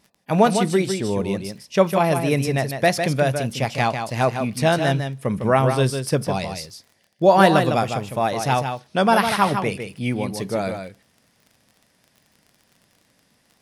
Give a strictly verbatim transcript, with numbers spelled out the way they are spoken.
And once, and once you've reached, reached your audience, audience Shopify, Shopify has the internet's best converting checkout to help you turn them from browsers to buyers. What, what I love about Shopify is how, no matter how big you want to grow,